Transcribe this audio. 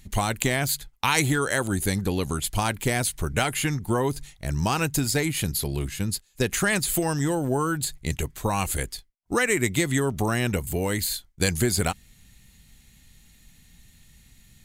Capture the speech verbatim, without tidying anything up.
podcast? I Hear Everything delivers podcast production, growth, and monetization solutions that transform your words into profit. Ready to give your brand a voice? Then visit